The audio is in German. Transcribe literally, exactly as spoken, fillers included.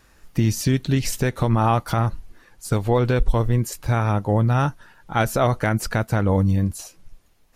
Die südlichste Comarca sowohl der Provinz Tarragona als auch ganz Kataloniens.